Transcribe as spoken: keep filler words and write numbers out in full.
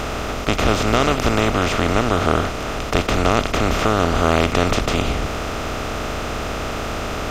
Because none of the neighbors remember her, they cannot confirm her identity.